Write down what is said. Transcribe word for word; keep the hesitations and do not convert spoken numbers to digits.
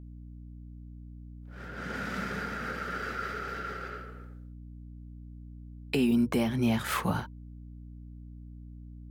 Et une dernière fois.